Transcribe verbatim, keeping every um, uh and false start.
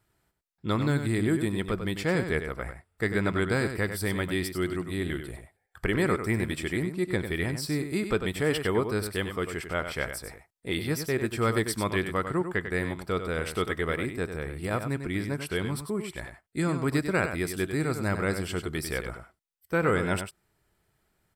Но многие люди не подмечают этого, когда наблюдают, как взаимодействуют другие люди. К примеру, ты на вечеринке, конференции и подмечаешь кого-то, с кем хочешь пообщаться. И если этот человек смотрит вокруг, когда ему кто-то что-то говорит, это явный признак, что ему скучно. И он будет рад, если ты разнообразишь эту беседу. Второе, на что